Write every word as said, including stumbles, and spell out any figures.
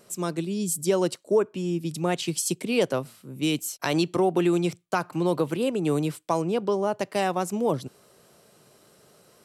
смогли сделать копии ведьмачьих секретов, ведь они пробыли у них так много времени, у них вполне была такая возможность.